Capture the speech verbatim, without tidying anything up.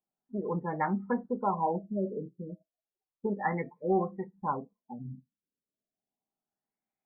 die unter langfristiger Haushalt entwirft, sind eine große Zeitspanne.